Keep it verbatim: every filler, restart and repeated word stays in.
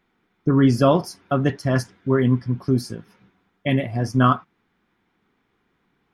The results of the test were inconclusive, and it has not